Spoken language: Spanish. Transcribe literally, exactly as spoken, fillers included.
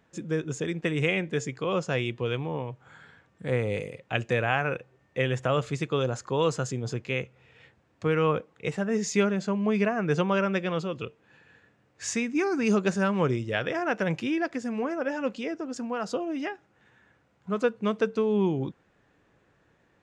de, de ser inteligentes y cosas, y podemos eh, alterar el estado físico de las cosas y no sé qué. Pero esas decisiones son muy grandes, son más grandes que nosotros. Si Dios dijo que se va a morir ya, déjala tranquila, que se muera, déjalo quieto, que se muera solo y ya. No te, no te tú